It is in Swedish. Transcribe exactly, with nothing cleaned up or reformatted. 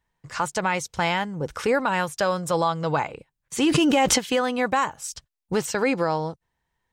Customized plan with clear milestones along the way, so you can get to feeling your best. With Cerebral,